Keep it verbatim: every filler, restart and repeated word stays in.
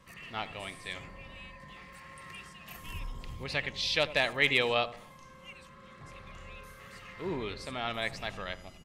Not going to. Wish I could shut that radio up. Ooh, semi-automatic sniper rifle.